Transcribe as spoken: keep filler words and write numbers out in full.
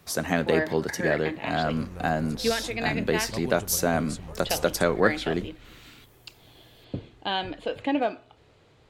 and how they pulled it together, um, and and basically that's um, that's that's how it works really. Um, so it's kind of a